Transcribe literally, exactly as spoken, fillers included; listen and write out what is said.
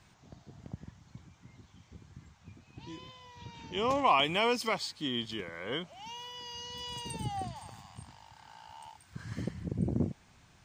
You, you're alright, Noah's rescued you.